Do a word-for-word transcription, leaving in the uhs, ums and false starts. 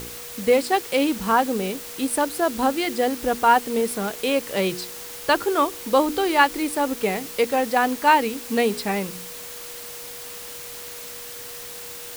देशक एहि भागमे ई सबसँ भव्य जलप्रपातमे सँ एक अछि, तखनो बहुतो यात्रीसभकेँ एकर जानकारी नहि छनि।